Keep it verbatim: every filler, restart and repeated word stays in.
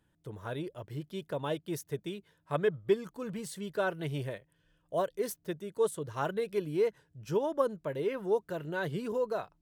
तुम्हारी अभी की कमाई की स्थिति हमें बिल्कुल भी स्वीकार नहीं है और इस स्थिति को सुधारने के लिए जो बन पड़े वो करना ही होगा।